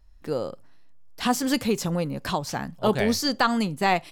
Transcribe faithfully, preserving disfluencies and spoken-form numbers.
个他是不是可以成为你的靠山， okay. 而不是当你在